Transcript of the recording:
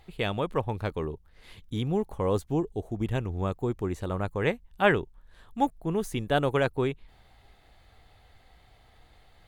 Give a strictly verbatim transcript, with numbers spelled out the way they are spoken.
সেয়া মই প্ৰশংসা কৰোঁ। ই মোৰ খৰচবোৰ অসুবিধা নোহোৱাকৈ পৰিচালনা কৰে আৰু মোক কোনো চিন্তা নকৰাকৈ